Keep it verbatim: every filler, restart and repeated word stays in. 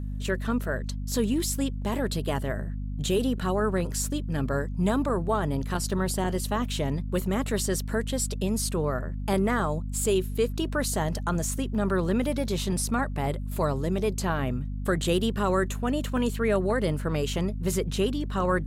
your comfort, so you sleep better together. J D Power ranks Sleep Number number one in customer satisfaction with mattresses purchased in-store. And now, save fifty percent on the Sleep Number Limited Edition Smart Bed for a limited time. For J D Power twenty twenty-three award information, visit j d power